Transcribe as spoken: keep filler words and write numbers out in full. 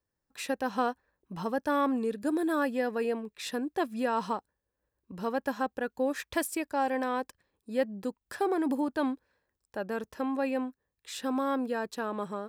क्षतः भवतां निर्गमनाय वयं क्षन्तव्याः। भवतः प्रकोष्ठस्य कारणात् यत् दुःखम् अनुभूतं तदर्थं वयं क्षमां याचामः।